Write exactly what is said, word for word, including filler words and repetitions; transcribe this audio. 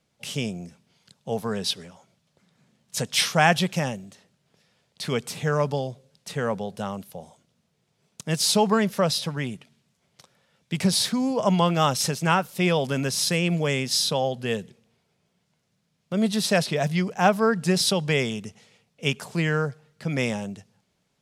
king over Israel. It's a tragic end to a terrible, terrible downfall. And it's sobering for us to read, because who among us has not failed in the same ways Saul did? Let me just ask you, have you ever disobeyed a clear command